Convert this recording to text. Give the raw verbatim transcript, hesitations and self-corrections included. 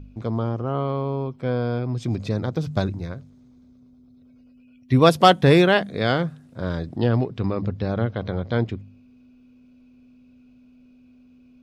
kemarau ke musim hujan atau sebaliknya. Diwaspadai rek ya. Nah, nyamuk demam berdarah kadang-kadang juga